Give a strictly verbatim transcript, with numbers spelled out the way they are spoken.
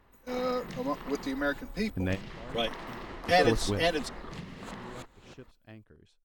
uh, with the American people. And they, right. And it's, and it's... The ship's anchors